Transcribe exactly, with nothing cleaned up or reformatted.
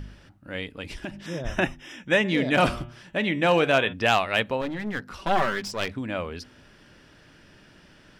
right? Like, yeah. then you yeah. know, then you know without a doubt, right? But when you're in your car, it's like, who knows?